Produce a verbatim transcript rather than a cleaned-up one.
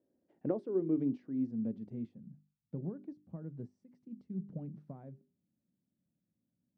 and also removing trees and vegetation. The work is part of the sixty-two point five